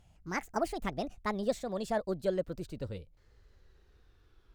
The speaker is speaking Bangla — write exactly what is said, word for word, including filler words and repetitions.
মার্কস অবশ্যই থাকবেন তার নিজস্ব মনীষার ঔজ্জ্বল্যে প্রতিষ্ঠিত হয়ে।